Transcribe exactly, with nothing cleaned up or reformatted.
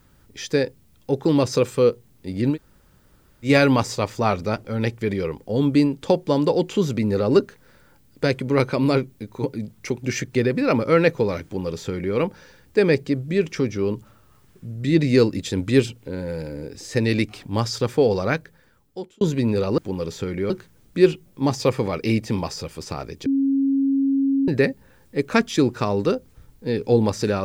İşte okul masrafı yirmi, diğer masraflarda örnek veriyorum on bin, toplamda otuz bin liralık, belki bu rakamlar çok düşük gelebilir ama örnek olarak bunları söylüyorum. Demek ki bir çocuğun bir yıl için bir e, senelik masrafı olarak otuz bin liralık, bunları söylüyorum, bir masrafı var, eğitim masrafı sadece. De e, kaç yıl kaldı e, olması lazım?